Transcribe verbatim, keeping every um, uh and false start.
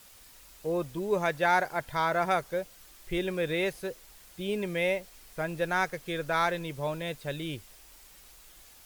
ओ दू हजार अठारह'क film race तीनमे संजनाक किरदार निभओने छलीह।